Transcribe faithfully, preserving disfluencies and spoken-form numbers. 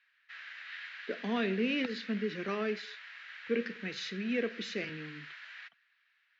De einleazers fan dizze reis wurket my swier op 'e senuwen.